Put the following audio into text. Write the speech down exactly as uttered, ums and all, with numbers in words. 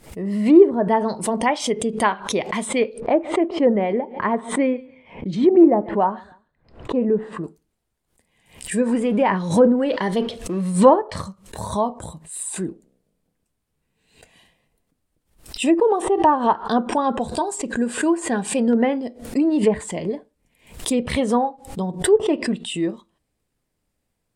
vivre davantage cet état qui est assez exceptionnel, assez jubilatoire, qu'est le flow. Je veux vous aider à renouer avec votre propre flow. Je vais commencer par un point important, c'est que le flow, c'est un phénomène universel qui est présent dans toutes les cultures,